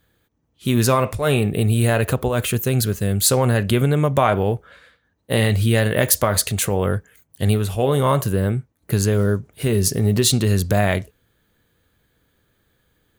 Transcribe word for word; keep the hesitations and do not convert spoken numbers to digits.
he was on a plane and he had a couple extra things with him. Someone had given him a Bible and he had an Xbox controller and he was holding on to them because they were his in addition to his bag.